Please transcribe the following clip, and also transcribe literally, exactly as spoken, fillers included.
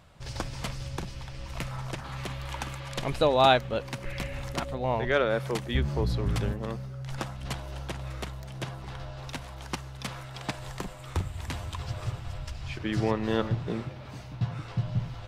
I'm still alive, but not for long. They got an F O B close over there, huh? Should be one now, I think.